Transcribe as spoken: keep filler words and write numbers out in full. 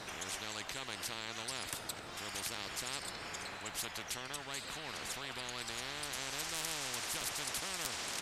There's Nelly Cummings high on the left. Dribbles out top. Whips it to Turner, right corner. Three ball in the air and in the hole. Justin Turner